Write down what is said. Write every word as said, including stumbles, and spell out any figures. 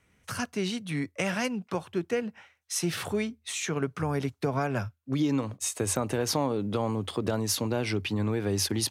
stratégie du R N porte-t-elle ses fruits sur le plan électoral ? Oui et non. C'est assez intéressant. Dans notre dernier sondage, OpinionWay, Vaesolis,